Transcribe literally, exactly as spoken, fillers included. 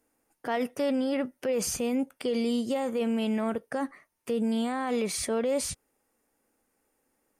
Cal tenir present que l'illa de Menorca tenia aleshores